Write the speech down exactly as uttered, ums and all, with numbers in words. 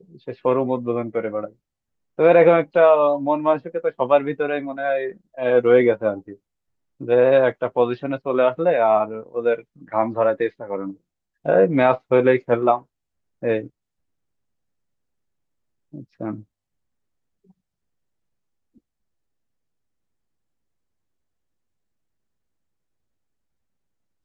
সে showroom উদ্বোধন করে বেড়ায়। তো এরকম একটা মন মানসিকতা সবার ভিতরে মনে হয় আহ, রয়ে গেছে আর কি, যে একটা পজিশনে চলে আসলে আর ওদের ঘাম ঝরাতে ইচ্ছা করে না, এই ম্যাচ হইলেই খেললাম এই। আচ্ছা।